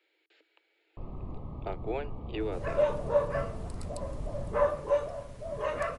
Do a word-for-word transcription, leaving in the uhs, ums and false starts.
Огонь и вода.